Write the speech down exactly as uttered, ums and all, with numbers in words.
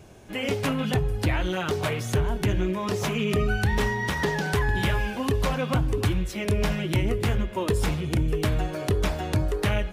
చాలా పైసా గనుమోసి ఎంబు కొరవ దించెన్ ఏ గనుపోసి